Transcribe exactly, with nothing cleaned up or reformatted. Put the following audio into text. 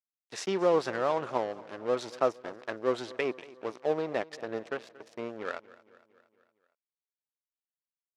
To see Rose in her own home, and Rose's husband, and Rose's baby, was only next in interest to seeing Europe.